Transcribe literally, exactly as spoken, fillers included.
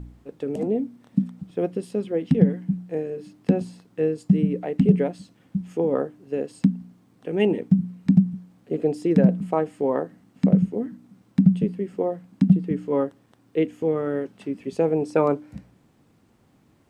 a domain name. So what this says right here is this is the I P address for this domain name. You can see that five four five four two three four two three four eight four two three seven, so on.